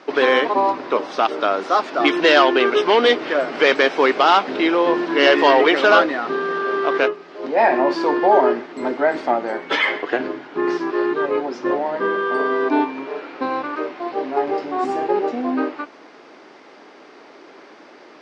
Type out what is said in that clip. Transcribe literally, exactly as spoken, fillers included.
טוב, סבתא, אז לפני ארבעים ושמונה, ובאיפה היא באה? כאילו, איפה ההורים שלה? אוקיי. Yeah, and also born, my grandfather. Okay. Yeah, he was born in nineteen seventeen.